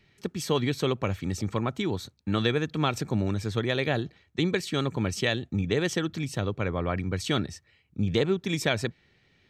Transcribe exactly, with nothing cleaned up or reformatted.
Este episodio es solo para fines informativos. No debe de tomarse como una asesoría legal, de inversión o comercial, ni debe ser utilizado para evaluar inversiones, ni debe utilizarse